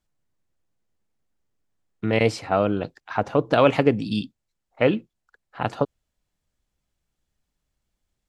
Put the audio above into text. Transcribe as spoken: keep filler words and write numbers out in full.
ماشي، هقول لك. هتحط اول حاجه دقيق. حلو. هتحط